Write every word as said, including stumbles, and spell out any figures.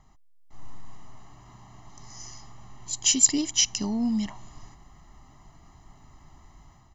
счастливчики умер